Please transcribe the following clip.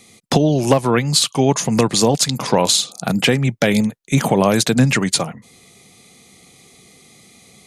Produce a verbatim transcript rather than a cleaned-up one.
Paul Lovering scored from the resulting cross and Jamie Bain equalised in injury time.